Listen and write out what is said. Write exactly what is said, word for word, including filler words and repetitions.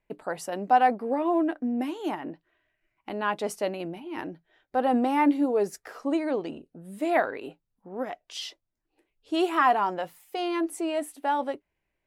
person, but a grown man. And not just any man, but a man who was clearly very rich. He had on the fanciest velvet